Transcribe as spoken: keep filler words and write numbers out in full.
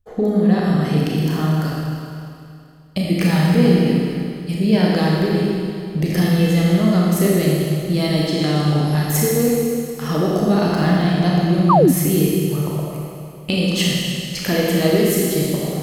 kuhuumura amahe g'eihanga. Ebigambo ebyo ebi yagambire bikanyiiza munonga Museveni yaragira ngu atsibwe ahabw'okuba akaba nayenda kubi omu nsi ye. Ekyo kikareetera Besigye